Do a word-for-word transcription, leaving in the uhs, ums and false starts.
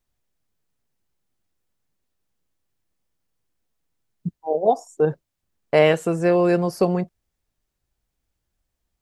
Nossa, essas eu, eu não sou muito.